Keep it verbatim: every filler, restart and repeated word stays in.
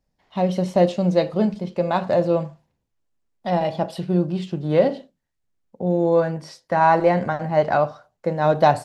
habe ich das halt schon sehr gründlich gemacht. Also äh, ich habe Psychologie studiert und da lernt man halt auch genau das.